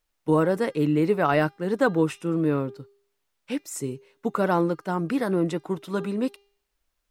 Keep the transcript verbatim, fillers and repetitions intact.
Bu arada elleri ve ayakları da boş durmuyordu. Hepsi bu karanlıktan bir an önce kurtulabilmek